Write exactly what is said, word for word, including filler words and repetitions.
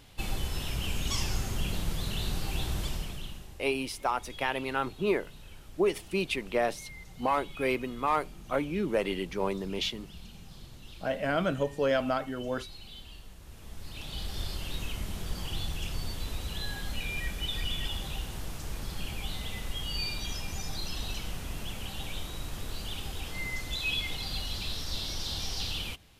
A E Stotts Academy, and I'm here with featured guests Mark Graban. Mark, are you ready to join the mission? I am, and hopefully I'm not your worst.